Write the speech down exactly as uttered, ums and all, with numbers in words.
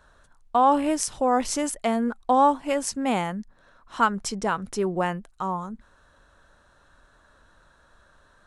All his horses and all his men, Humpty Dumpty went on.